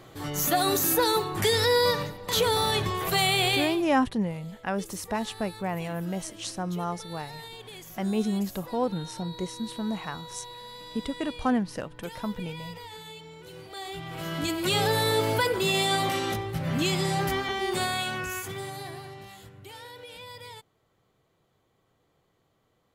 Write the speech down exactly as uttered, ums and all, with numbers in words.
During the afternoon, I was dispatched by Granny on a message some miles away, and meeting Mister Hawdon some distance from the house, he took it upon himself to accompany me.